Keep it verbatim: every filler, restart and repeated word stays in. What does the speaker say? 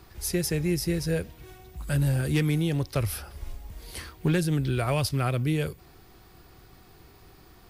السياسة هذه سياسة أنا يمينية متطرفة، ولازم العواصم العربية